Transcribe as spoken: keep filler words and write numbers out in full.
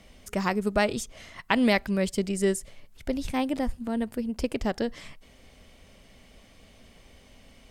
Gehagel, wobei ich anmerken möchte, dieses, ich bin nicht reingelassen worden, obwohl ich ein Ticket hatte.